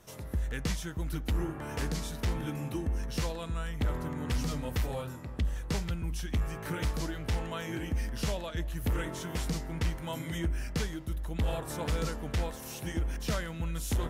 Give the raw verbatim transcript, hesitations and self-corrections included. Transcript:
É disto que kom të pru, e disto të kom lëndu Inshallah na i herë të mund shme ma fal Kom menu që i di krejt kur jem kon ma i ri Inshallah e ki vrejt që vis nuk kom dit ma mirë Te ju du t'kom ardë sa here kom pas fështir Qa jo më nësot